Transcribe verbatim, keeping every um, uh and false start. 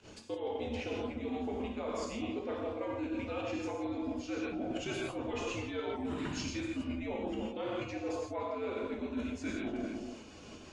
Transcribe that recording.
sto pięćdziesiąt milionów obligacji, to tak naprawdę w bilansie całego budżetu wszystko właściwie od trzydziestu milionów tutaj idzie na spłatę tego deficytu.